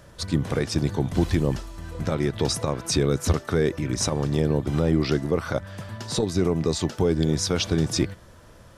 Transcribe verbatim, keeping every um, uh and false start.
ruskim predsjednikom Putinom. Da li je to stav cijele crkve ili samo njenog najužeg vrha, s obzirom da su pojedini sveštenici